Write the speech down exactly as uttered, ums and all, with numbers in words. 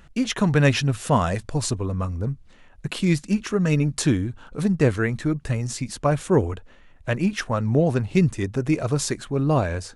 each combination of five possible among them, accused each remaining two of endeavouring to obtain seats by fraud, and each one more than hinted that the other six were liars.